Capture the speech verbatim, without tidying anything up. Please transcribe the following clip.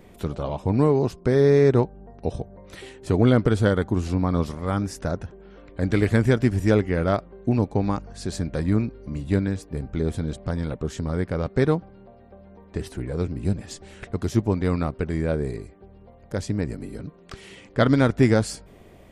Estos trabajos nuevos, pero, ojo, según la empresa de recursos humanos Randstad, la inteligencia artificial creará uno coma sesenta y uno millones de empleos en España en la próxima década, pero destruirá dos millones, lo que supondría una pérdida de casi medio millón. Carmen Artigas